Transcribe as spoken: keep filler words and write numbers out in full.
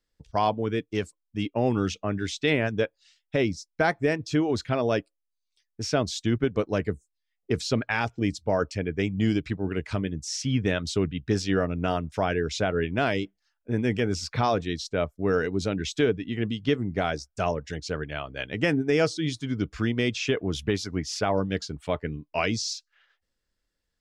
problem with it if the owners understand that, hey, back then too, it was kind of like, this sounds stupid, but like if if some athletes bartended, they knew that people were going to come in and see them, so it'd be busier on a non-Friday or Saturday night. And then again, this is college age stuff where it was understood that you're going to be giving guys dollar drinks every now and then. Again, they also used to do the pre-made shit, was basically sour mix and fucking ice.